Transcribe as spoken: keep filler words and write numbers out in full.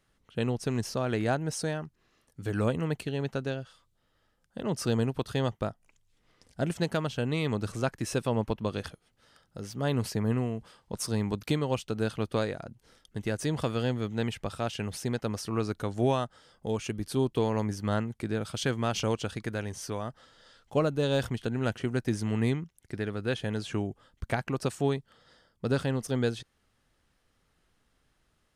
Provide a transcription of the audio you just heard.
כשהיינו רוצים לנסוע ליעד מסוים, ולא היינו מכירים את הדרך, היינו עוצרים, היינו פותחים מפה. עד לפני כמה שנים עוד החזקתי ספר מפות ברכב. אז מה היינו עושים? היינו עוצרים, בודקים מראש את הדרך לאותו היעד, מתייעצים חברים ובני משפחה שנוסעים את המסלול הזה קבוע, או שביצעו אותו לא מזמן, כדי לחשב מה השעות שהכי כדאי לנסוע. כל הדרך משתדלים להקשיב לתזמונים, כדי לוודא שאין איזשהו פקק לא צפוי. בדרך היינו עוצרים באיזושהי...